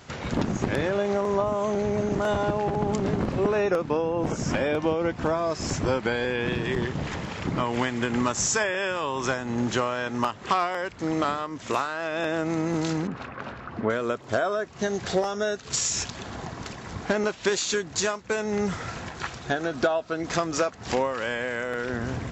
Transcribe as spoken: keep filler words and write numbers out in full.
Sailing along in my own inflatable sailboat across the bay, a wind in my sails and joy in my heart, and I'm flying. Well, the pelican plummets and the fish are jumping, and the dolphin comes up for air.